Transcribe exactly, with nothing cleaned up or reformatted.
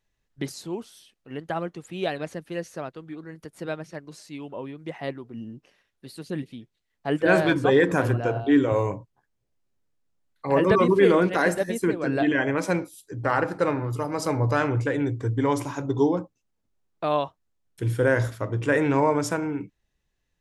بالصوص اللي انت عملته فيه، يعني مثلا في ناس سمعتهم بيقولوا ان انت تسيبها مثلا نص يوم او يوم بحاله بال... بالصوص اللي فيه. هل في ناس ده صح بتبيتها في ولا؟ التتبيله، اه. هو هل ده ده ضروري بيفرق؟ لو انت انت شايف ان عايز ده تحس بيفرق ولا بالتتبيله، لا؟ يعني مثلا انت عارف انت لما بتروح مثلا مطاعم وتلاقي ان التتبيله واصله لحد جوه اه. في الفراخ، فبتلاقي ان هو مثلا